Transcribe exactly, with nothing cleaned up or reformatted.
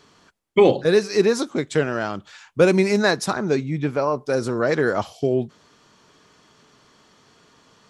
Cool. It is. It is a quick turnaround. But I mean, in that time, though, you developed as a writer a whole